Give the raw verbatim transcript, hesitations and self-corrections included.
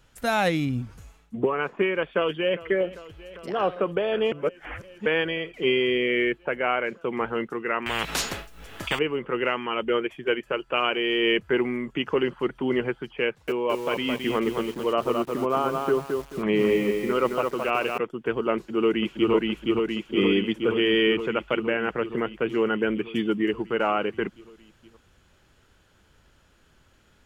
Stai? Buonasera, ciao Jack. No, sto bene, bene e sta gara insomma che ho in programma, che avevo in programma, l'abbiamo decisa di saltare per un piccolo infortunio che è successo a Parigi quando sono scivolato all'ultimo lancio e finora ho fatto gare però tutte con l'antidolorifico dolorifico, e visto che c'è da far bene la prossima stagione abbiamo deciso di recuperare per